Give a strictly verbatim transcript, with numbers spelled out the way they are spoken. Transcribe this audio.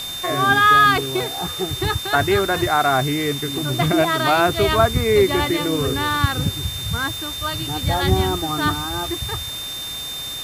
Tadi udah diarahin ke kuburan, masuk ke lagi ke, ke tidur. Masuk lagi ke jalan yang susah. Mohon maaf.